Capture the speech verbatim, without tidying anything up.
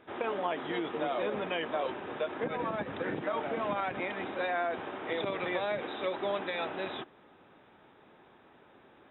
Penline used no, within the neighborhood. No, the Penline, there's no Penline any side. So, to my, so going down this